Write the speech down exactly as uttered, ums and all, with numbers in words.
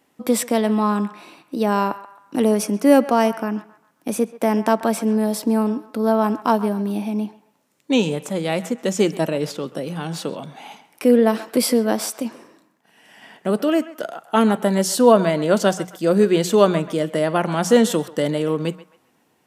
opiskelemaan ja löysin työpaikan ja sitten tapasin myös minun tulevan aviomieheni. Niin, että sä jäit sitten siltä reissulta ihan Suomeen. Kyllä, pysyvästi. No kun tulit, Anna, tänne Suomeen, niin osasitkin jo hyvin suomen kieltä ja varmaan sen suhteen ei ollut mit-